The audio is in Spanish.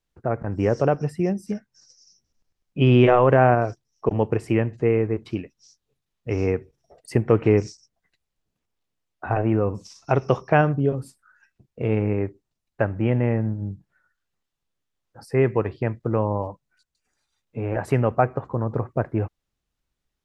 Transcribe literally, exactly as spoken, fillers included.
estaba candidato a la presidencia y ahora como presidente de Chile. Eh, siento que ha habido hartos cambios, eh, también en, no sé, por ejemplo, eh, haciendo pactos con otros partidos